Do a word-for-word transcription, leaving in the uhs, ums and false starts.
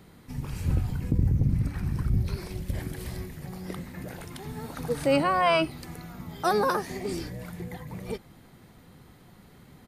Say hi. Hola.